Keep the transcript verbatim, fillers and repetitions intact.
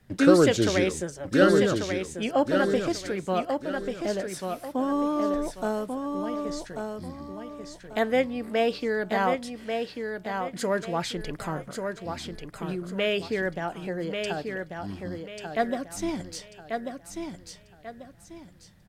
Do shit to racism. Do shit to racism. You open up a history book. You open up a history book full of white history. White history. And then you may hear about. And then you may hear about George Washington Carver. George Washington Carver. You may hear about Harriet Tubman. You may hear about Harriet Tubman. And that's it. And that's it. And that's it.